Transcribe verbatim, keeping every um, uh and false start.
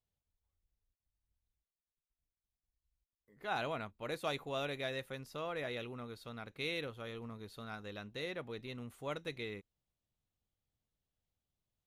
Claro, bueno, por eso hay jugadores que hay defensores, hay algunos que son arqueros, o hay algunos que son delanteros, porque tienen un fuerte que...